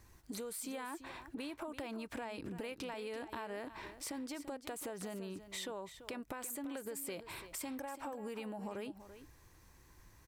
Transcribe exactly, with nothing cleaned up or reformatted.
ज'शीआ बे फावथायनिफ्राय ब्रेक लायो आरो सन्जीव भट्टाचार्यनि श' केम्पासजों लोगोसे सेंग्रा फावगिरि महरै